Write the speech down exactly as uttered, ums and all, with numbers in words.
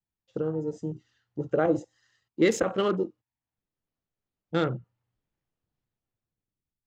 tramas, assim, por trás. E essa trama do... Ah,